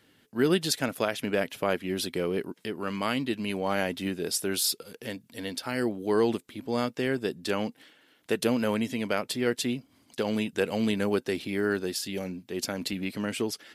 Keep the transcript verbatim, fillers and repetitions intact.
really just kind of flashed me back to five years ago. It it reminded me why I do this. There's an, an entire world of people out there that don't that don't know anything about T R T, that only that only know what they hear or they see on daytime T V commercials.